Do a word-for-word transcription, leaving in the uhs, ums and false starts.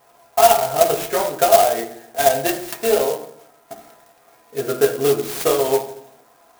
ah, I'm a strong guy, and this still is a bit loose. So